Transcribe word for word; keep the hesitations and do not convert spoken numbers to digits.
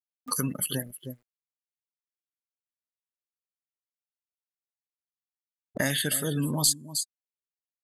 أكثر من أفلام أفلام آخر فيلم مصري